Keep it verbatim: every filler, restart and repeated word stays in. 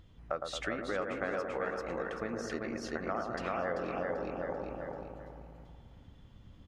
of street rail transport in the Twin Cities are not entirely known.